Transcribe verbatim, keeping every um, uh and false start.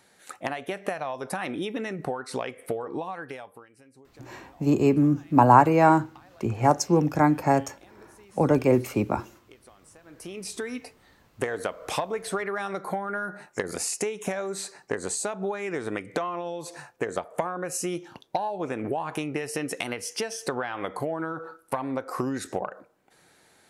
And I get that all the time, even in ports like Fort Lauderdale, for instance, which wie eben Malaria, die Herzwurmkrankheit oder Gelbfieber. It's on seventeenth Street. There's a Publix right around the corner, there's a steakhouse, there's a Subway, there's a McDonald's, there's a pharmacy, all within walking distance, and it's just around the corner from the cruise port.